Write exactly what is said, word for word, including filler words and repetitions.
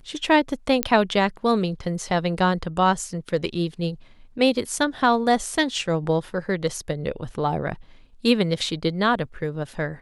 She tried to think how Jack Wilmington's having gone to Boston for the evening made it somehow less censurable for her to spend it with Lyra, even if she did not approve of her.